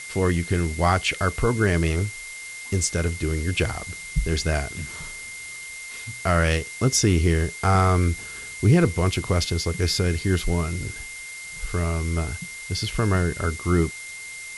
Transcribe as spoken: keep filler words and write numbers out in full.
for you can watch our programming instead of doing your job. There's that. All right, let's see here. Um, we had a bunch of questions. Like I said, here's one from, uh, this is from our, our group.